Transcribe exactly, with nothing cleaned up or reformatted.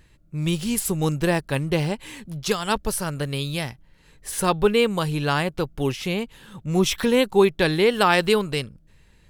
मिगी समुंदरै कंढै जाना पसंद नेईं ऐ। सभनें महिलाएं ते पुरशें मुश्कलें कोई टल्ले लाए दे होंदे न।